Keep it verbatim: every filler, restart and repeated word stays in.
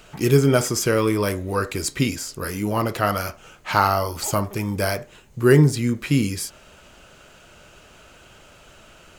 it isn't necessarily like work is peace, right? You want to kind of have something that brings you peace